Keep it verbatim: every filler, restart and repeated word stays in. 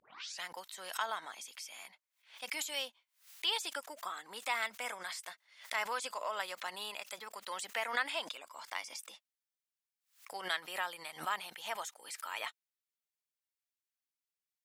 Hän kutsui alamaisikseen ja kysyi, tiesikö kukaan mitään perunasta, tai voisiko olla jopa niin, että joku tunsi perunan henkilökohtaisesti. Kunnan virallinen vanhempi hevoskuiskaaja.